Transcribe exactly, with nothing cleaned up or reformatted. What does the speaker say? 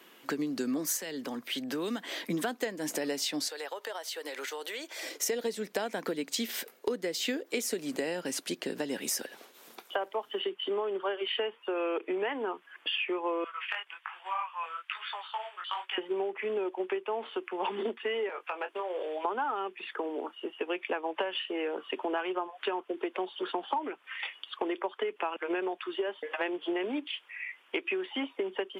Commune de Moncel dans le Puy-de-Dôme. Une vingtaine d'installations solaires opérationnelles aujourd'hui. C'est le résultat d'un collectif audacieux et solidaire, explique Valérie Sol. Ça apporte effectivement une vraie richesse euh, humaine sur euh, le fait de pouvoir euh, tous ensemble, sans quasiment aucune compétence, pouvoir monter. Euh, enfin maintenant on en a, hein, puisqu'on c'est, c'est vrai que l'avantage c'est, c'est qu'on arrive à monter en compétence tous ensemble, puisqu'on est porté par le même enthousiasme et la même dynamique. Et puis aussi, c'est une satisfaction